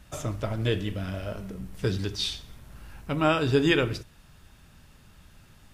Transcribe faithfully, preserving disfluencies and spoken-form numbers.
تاع النادي ما تسجلتش، اما جديره باش